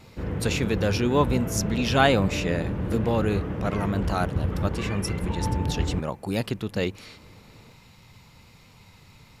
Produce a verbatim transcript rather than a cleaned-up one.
co się wydarzyło, więc zbliżają się wybory parlamentarne w dwa tysiące dwudziestym trzecim roku. Jakie tutaj